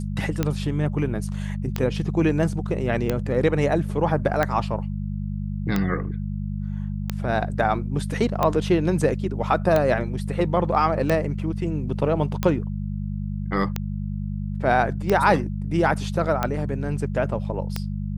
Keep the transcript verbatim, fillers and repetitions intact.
مستحيل تقدر تشيل منها كل الناس. انت لو شلت كل الناس ممكن يعني تقريبا هي ألف روح هتبقى لك عشرة. يا نهار ابيض. فده مستحيل اقدر اشيل الناس اكيد، وحتى يعني مستحيل برضو اعمل لها امبيوتنج بطريقه منطقيه. اه فدي صح. عادي، دي هتشتغل عليها بالنانز بتاعتها وخلاص.